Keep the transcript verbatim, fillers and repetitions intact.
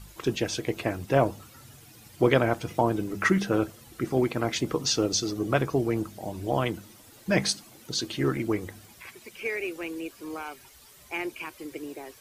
to Jessica Kandel. We're going to have to find and recruit her before we can actually put the services of the medical wing online. Next, the security wing. The security wing needs some love, and Captain Benitez.